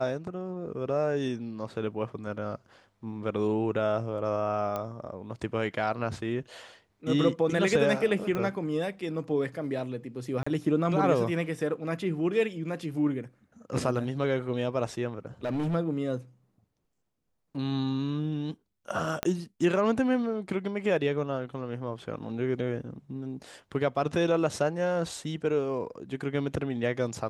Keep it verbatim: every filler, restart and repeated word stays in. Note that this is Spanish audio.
adentro, ¿verdad? Y no sé, le puedes poner ah, mm, verduras, ¿verdad? Algunos tipos de carne así. No, pero Y, y no ponerle que sé, tenés que elegir una ¿verdad? comida que no podés cambiarle. Tipo, si vas a elegir una hamburguesa, Claro, tiene que ser una cheeseburger y una cheeseburger. o sea, la ¿Entendés? misma que comida para siempre. La misma comida. Mm, ah, y, y realmente me, me- creo que me quedaría con la, con la misma opción, ¿no? Yo creo que, mm, porque aparte de la lasaña, sí, pero yo creo que me terminaría cansando